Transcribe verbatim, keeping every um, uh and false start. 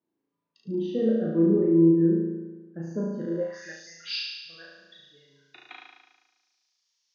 Michel Abono est né le à Saint-Yrieix-la-Perche dans la Haute-Vienne.